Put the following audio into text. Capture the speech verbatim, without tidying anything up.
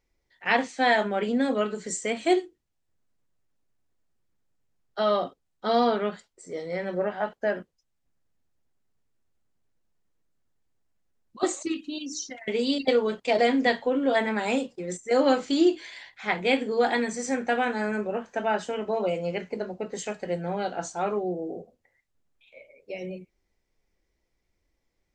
عارفة مارينا برضو في الساحل؟ اه. اه رحت، يعني انا بروح اكتر. بصي، في الشرير والكلام ده كله انا معاكي، بس هو في حاجات جوه. انا اساسا طبعا انا بروح تبع شغل بابا، يعني غير كده ما كنتش رحت، لان هو الاسعار و... يعني